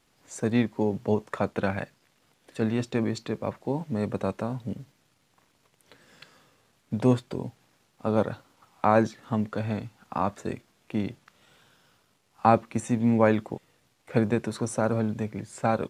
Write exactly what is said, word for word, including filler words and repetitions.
शरीर को बहुत खतरा है। चलिए स्टेप बाय स्टेप आपको मैं बताता हूँ। दोस्तों, अगर आज हम कहें आपसे कि आप किसी भी मोबाइल को खरीदे तो उसका सार वैल्यू देख लीजिए। सार